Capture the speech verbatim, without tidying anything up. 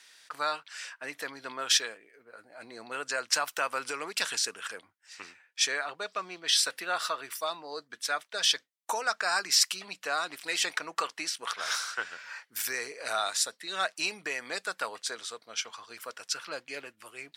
כבר, אני תמיד אומר ש... אני אומר את זה על צוותא, אבל זה לא מתייחס אליכם. שהרבה פעמים יש סטירה חריפה מאוד בצוותא, שכל הקהל הסכים איתה לפני שהם קנו כרטיס בכלל. והסטירה, אם באמת אתה רוצה לעשות משהו חריף, אתה צריך להגיע לדברים